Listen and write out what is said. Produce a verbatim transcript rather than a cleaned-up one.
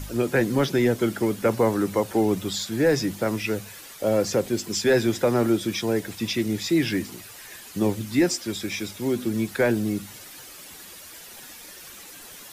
Ну, Тань, можно я только вот добавлю по поводу связей? Там же, соответственно, связи устанавливаются у человека в течение всей жизни. Но в детстве существует уникальный